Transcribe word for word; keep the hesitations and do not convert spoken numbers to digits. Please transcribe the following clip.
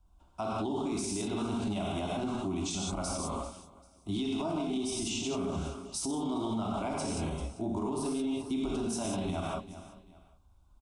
от плохо исследованных необъятных уличных просторов, едва ли не истощенных, словно луна кратерами, угрозами и потенциальными опасностями.